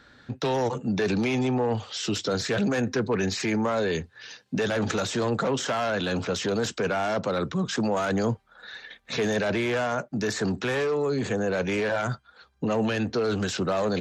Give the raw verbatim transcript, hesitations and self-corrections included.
del mínimo sustancialmente por encima de, de la inflación causada y la inflación esperada para el próximo año, generaría desempleo y generaría un aumento desmesurado en el